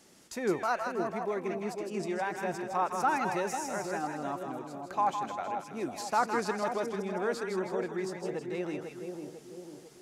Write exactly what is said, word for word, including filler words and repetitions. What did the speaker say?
Two, but more people are getting used to easier access to pot. Scientists are sounding off notes of caution about its use. Doctors at Northwestern University reported recently that daily